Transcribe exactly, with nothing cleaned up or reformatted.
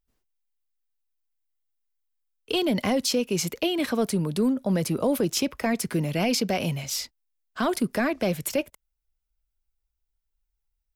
In- en uitcheck is het enige wat u moet doen om met uw O V-chipkaart te kunnen reizen bij N S. Houd uw kaart bij vertrek